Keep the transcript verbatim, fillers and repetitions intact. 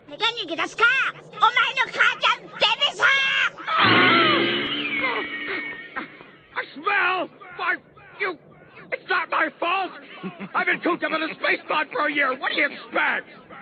你看你给他看，我买了卡针，别别擦。I smell. I, you. It's not my fault. I've been cooped up in a space pod for a year. What do you expect?